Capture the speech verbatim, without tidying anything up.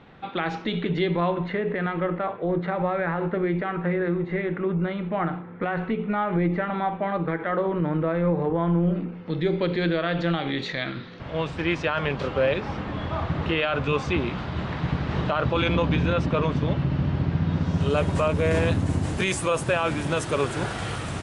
Plastic જે ભાવ છે તેના કરતાં ઓછા ભાવે હાલ તો વેચાણ થઈ રહ્યું છે। એટલું જ નહીં પણ પ્લાસ્ટિકના વેચાણમાં પણ ઘટાડો નોંધાયો હોવાનું ઉદ્યોગપતિઓ દ્વારા જણાવ્યું છે। હું શ્રી શ્યામ એન્ટરપ્રાઇઝ કે આર જોશી ટાર્પોલિનનો બિઝનેસ કરું છું। લગભગ ત્રીસ વર્ષથી આ બિઝનેસ કરું છું।